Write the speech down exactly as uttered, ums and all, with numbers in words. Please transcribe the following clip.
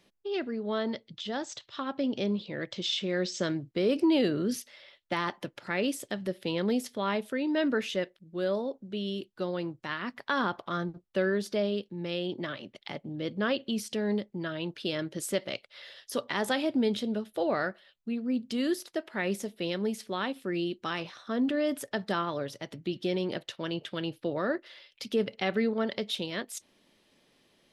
Hey everyone, just popping in here to share some big news that the price of the Families Fly Free membership will be going back up on Thursday, May ninth at midnight Eastern, nine p m Pacific. So as I had mentioned before, we reduced the price of Families Fly Free by hundreds of dollars at the beginning of twenty twenty-four to give everyone a chance